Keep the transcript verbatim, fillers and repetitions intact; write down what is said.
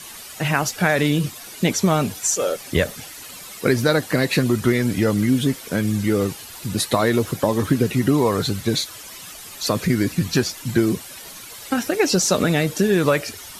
a house party next month. So yep. But is there a connection between your music and your the style of photography that you do, or is it just something that you just do? I think it's just something I do. Like